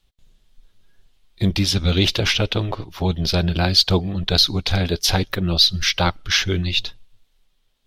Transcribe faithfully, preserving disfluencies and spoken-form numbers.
In dieser Berichterstattung wurden seine Leistungen und das Urteil der Zeitgenossen stark beschönigt.